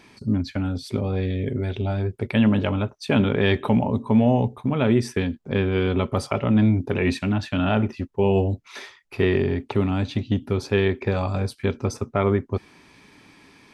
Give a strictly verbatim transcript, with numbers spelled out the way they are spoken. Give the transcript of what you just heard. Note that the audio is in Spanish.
Mencionas lo de verla de pequeño, me llama la atención. Eh, ¿cómo, cómo, cómo la viste? Eh, ¿la pasaron en televisión nacional, tipo que, que uno de chiquito se quedaba despierto hasta tarde y pues